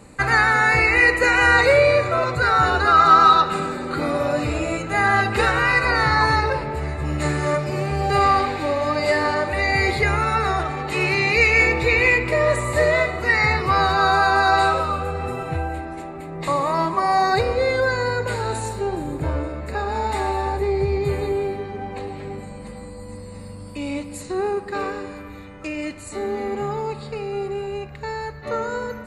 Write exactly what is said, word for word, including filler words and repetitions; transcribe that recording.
いつかいつの日